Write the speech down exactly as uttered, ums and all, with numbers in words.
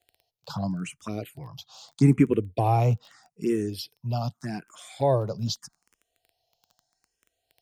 commerce platforms. Getting people to buy is not that hard, at least